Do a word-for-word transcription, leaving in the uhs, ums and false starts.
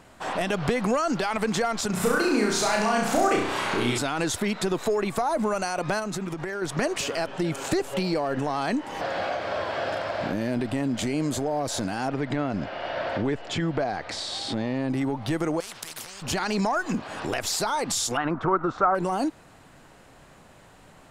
And a big run. Donovan Johnson, thirty, near sideline forty. He's on his feet to the forty-five, run out of bounds into the Bears bench at the fifty-yard line. And again, James Lawson out of the gun with two backs. And he will give it away. Johnny Martin, left side, slanting toward the sideline.